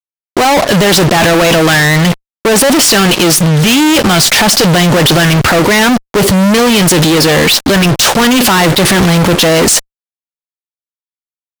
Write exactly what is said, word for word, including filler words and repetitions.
Well, there's a better way to learn. Rosetta Stone is the most trusted language learning program with millions of users learning twenty-five different languages.